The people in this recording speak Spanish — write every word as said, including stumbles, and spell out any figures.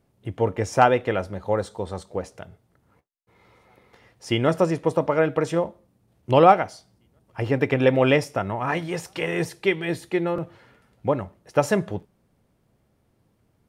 y porque sabe que las mejores cosas cuestan. Si no estás dispuesto a pagar el precio, no lo hagas. Hay gente que le molesta, ¿no? Ay, es que, es que, es que no. Bueno, estás emputado.